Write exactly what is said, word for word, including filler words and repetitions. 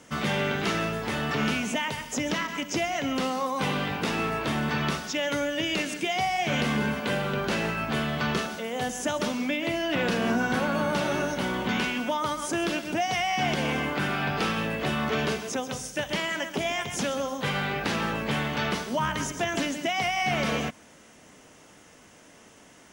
He's acting like a general. Generally his game is so familiar. He wants her to pay with a toaster and a kettle while he spends his day